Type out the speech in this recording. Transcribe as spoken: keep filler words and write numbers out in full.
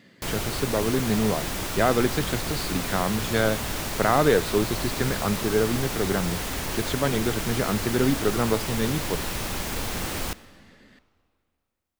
Jsme se bavili minule. Já velice často slýchám, že právě v souvislosti s těmi antivirovými programy, že třeba někdo řekne, že antivirový program vlastně není pod